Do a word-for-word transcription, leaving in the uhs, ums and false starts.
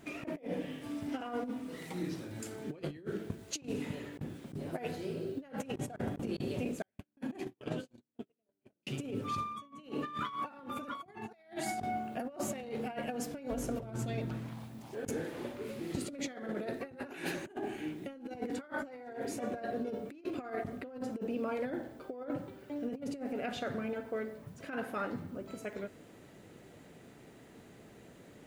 Um, what year? G. Right. No, D. Sorry. D. D. Sorry. D. D. Um, for the chord players, I will say I, I was playing with someone last night, just to make sure I remembered it. And, uh, and the guitar player said that in the B part, go into the B minor chord, and then he was doing like an F sharp minor chord. It's kind of fun, like the second.